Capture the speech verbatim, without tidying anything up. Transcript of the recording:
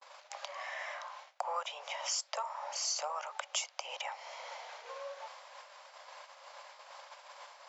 Корень сто сорок четыре.